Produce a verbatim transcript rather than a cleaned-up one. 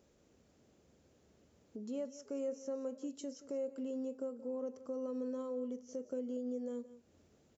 детская соматическая клиника город коломна улица калинина